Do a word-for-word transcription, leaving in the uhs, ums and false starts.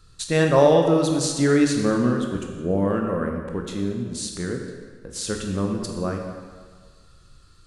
Stand all those mysterious murmurs which warn or importune the spirit at certain moments of life?